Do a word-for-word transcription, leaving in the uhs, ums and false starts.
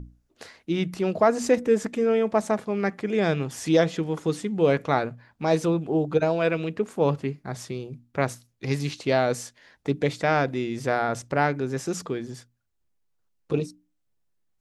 E tinham quase certeza que não iam passar fome naquele ano, se a chuva fosse boa, é claro. Mas o, o grão era muito forte, assim, para resistir às tempestades, às pragas, essas coisas. Por isso.